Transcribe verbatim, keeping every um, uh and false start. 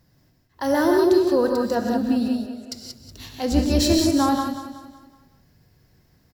Allow me to quote W B Yeats. Education is not